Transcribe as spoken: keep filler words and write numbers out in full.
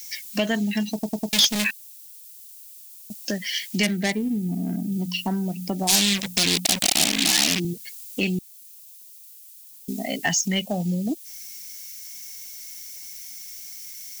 بدل ما هنحط شوية نحط جمبري متحمر طبعا ويبقى بقى مع ال... ال... الأسماك عموما.